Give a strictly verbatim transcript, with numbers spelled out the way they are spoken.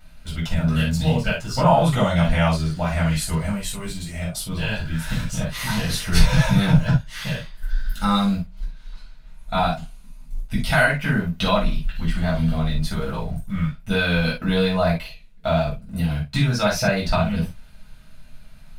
Because we count rooms. Yeah, it's that when I was growing up, houses, like how many stories, how many stories is your house? Was yeah. Like things. Yeah. Yeah, that's true. Yeah. Yeah. Um, uh, the character of Dottie, which we haven't gone into at all, mm. the really like, uh, you know, do as I say type mm. of